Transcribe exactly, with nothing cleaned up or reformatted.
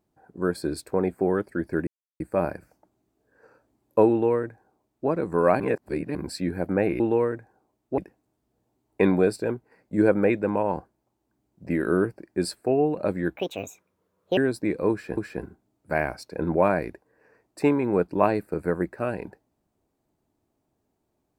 verses twenty-four through thirty-five. O Lord, what a variety of things you have made. O Lord, what in wisdom you have made them all. The earth is full of your creatures. Here is the ocean, ocean, vast and wide, teeming with life of every kind.